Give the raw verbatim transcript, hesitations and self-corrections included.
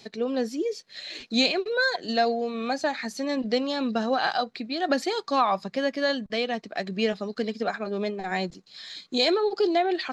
شكلهم لذيذ، يا اما لو مثلا حسينا ان الدنيا مبهوقه او كبيره، بس هي قاعه فكده كده الدايره هتبقى كبيره، فممكن نكتب احمد ومنى عادي. يا اما ممكن نعمل